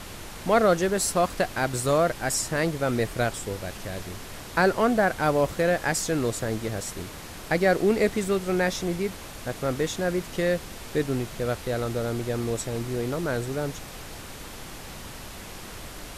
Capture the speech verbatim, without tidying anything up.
ما راجع به ساخت ابزار از سنگ و مفرق صحبت کردیم. الان در اواخر عصر نوسنگی هستیم. اگر اون اپیزود رو نشنیدید حتما بشنوید که بدونید که وقتی الان دارم میگم نوسنگی و اینا منظورم